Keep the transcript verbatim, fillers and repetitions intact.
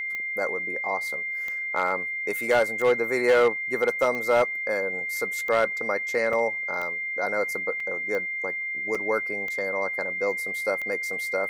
that would be awesome. Um, if you guys enjoyed the video, give it a thumbs up and subscribe to my channel. Um, I know it's a, a good like woodworking channel. I kind of build some stuff, make some stuff.